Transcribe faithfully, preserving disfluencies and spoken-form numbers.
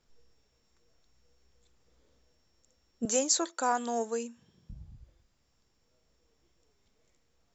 день сурка новый